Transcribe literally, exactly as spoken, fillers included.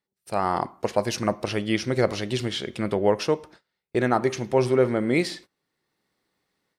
θα προσπαθήσουμε να προσεγγίσουμε και θα προσεγγίσουμε σε εκείνο το workshop, είναι να δείξουμε πώς δουλεύουμε εμείς